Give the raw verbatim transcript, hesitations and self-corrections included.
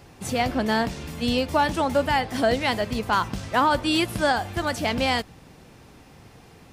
以前可能离观众都在很远的地方，然后第一次这么前面。